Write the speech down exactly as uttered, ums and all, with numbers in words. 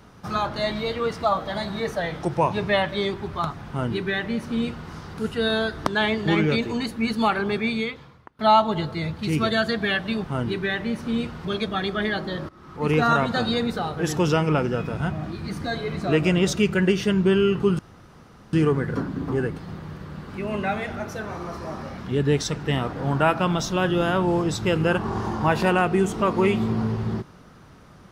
आते हैं ये जो इसका होता है ना ये साइड ये बैटरी है कुपा हाँ ये बैटरी इसकी कुछ नाइनटीन उन्नीस बीस मॉडल में भी ये खराब हो जाते हैं किस वजह से बैटरी हाँ ये बैटरी इसकी बल्कि पानी बाहर आता है और ये अभी तक ये भी साफ है इसको जंग लग जाता है इसका ये भी साफ लेकिन इसकी कंडीशन बिल्कुल जीरो मीटर ये देखिए ये होंडा में अक्सर मसला है ये देख सकते हैं आप होंडा का मसला जो है वो इसके अंदर माशाल्लाह अभी उसका कोई